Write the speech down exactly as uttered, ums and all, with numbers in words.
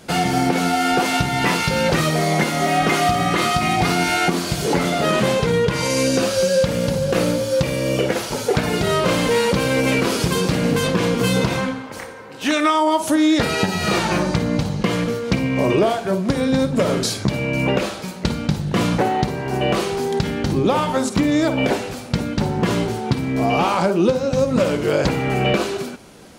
You know I'm free, like a million bucks. Life is good, I love luck.